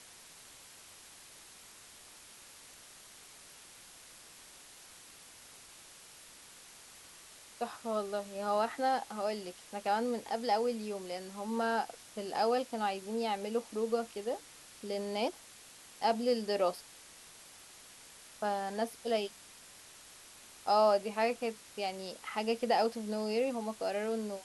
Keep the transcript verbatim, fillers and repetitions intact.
تحفة والله. هو احنا هقولك احنا كمان من قبل اول يوم، لان هما في الاول كانوا عايزين يعملوا خروجه كده للناس قبل الدراسة، فناس قليل. اه دي حاجة كانت يعني حاجة كده out of nowhere، هما قرروا انه